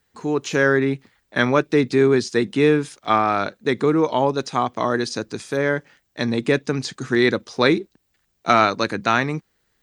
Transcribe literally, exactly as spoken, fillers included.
cool charity. And what they do is they give, uh, they go to all the top artists at the fair and they get them to create a plate, uh, like a dining